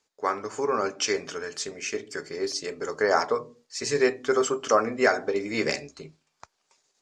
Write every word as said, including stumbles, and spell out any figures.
Quando furono al centro del semicerchio che essi ebbero creato, si sedettero su troni di alberi viventi.